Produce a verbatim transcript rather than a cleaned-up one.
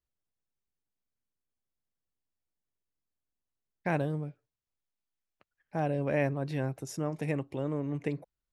Caramba, caramba. É, não adianta. Se não é um terreno plano, não tem